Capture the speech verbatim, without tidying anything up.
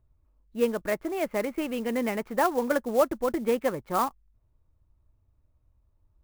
எங்க பிரச்சனைய சரி செய்வீங்கன்னு நினைச்சுதான் உங்களுக்கு ஓட்டு போட்டு ஜெயிக்க வச்சோம்.